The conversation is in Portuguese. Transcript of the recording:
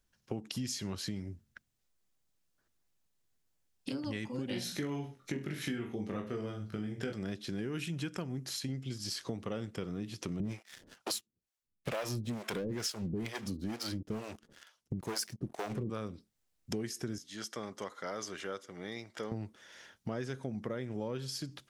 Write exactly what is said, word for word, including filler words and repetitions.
pouquíssimo, assim. Que loucura. E aí por isso que eu, que eu prefiro comprar pela, pela internet, né? E hoje em dia tá muito simples de se comprar na internet também. Os prazos de entrega são bem reduzidos, então tem coisa que tu compra dá dois, três dias tá na tua casa já também. Então, mais é comprar em loja se tu